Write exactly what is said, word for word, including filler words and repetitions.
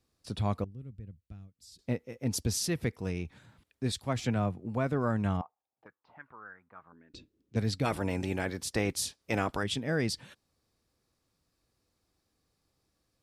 to talk a little bit about, and specifically, this question of whether or not the temporary government that is governing the United States in Operation Ares